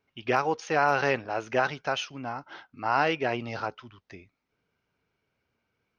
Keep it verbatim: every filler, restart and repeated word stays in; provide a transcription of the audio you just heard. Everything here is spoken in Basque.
Igarotzearen lazgarritasuna mahaigaineratu dute.